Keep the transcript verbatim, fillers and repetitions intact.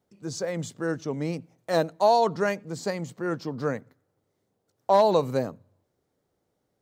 the same spiritual meat, and all drank the same spiritual drink. All of them.